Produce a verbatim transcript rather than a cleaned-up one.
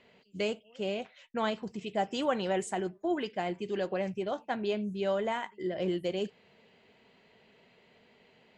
de que no hay justificativo a nivel salud pública. El título cuarenta y dos también viola el derecho